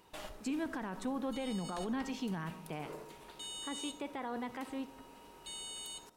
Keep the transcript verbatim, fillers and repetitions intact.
ジムからちょうど出るのが同じ日があって、走ってたらお腹すい